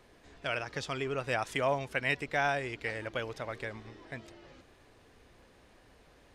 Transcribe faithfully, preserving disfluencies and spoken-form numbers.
La verdad es que son libros de acción frenética y que le puede gustar a cualquier gente.